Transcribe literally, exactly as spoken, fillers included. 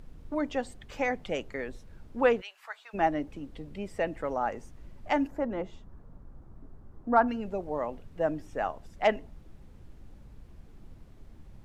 We're just caretakers waiting for humanity to decentralize and finish running the world themselves. And